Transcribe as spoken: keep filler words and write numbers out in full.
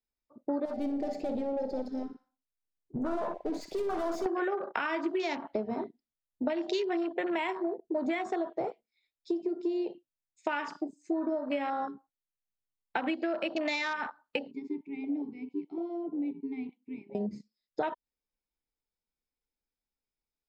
पूरा दिन का शेड्यूल होता था। वो उसकी वजह से वो लोग आज भी एक्टिव हैं। बल्कि वहीं पे मैं हूँ, मुझे ऐसा लगता है कि क्योंकि फ़ास्ट फूड हो गया, अभी तो एक नया एक जैसे ट्रेंड हो गया कि अ, मिडनाइट क्रेविंग्स। तो आप